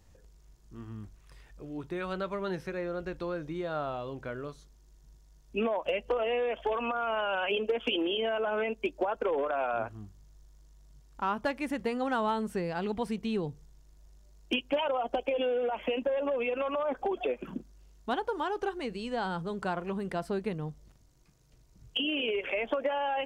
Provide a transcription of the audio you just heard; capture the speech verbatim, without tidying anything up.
Uh-huh. ¿Ustedes van a permanecer ahí durante todo el día, don Carlos? No, esto es de forma indefinida las veinticuatro horas. Uh-huh. Hasta que se tenga un avance, algo positivo. Y claro, hasta que la gente del gobierno nos escuche. ¿Van a tomar otras medidas, don Carlos, en caso de que no? Y eso ya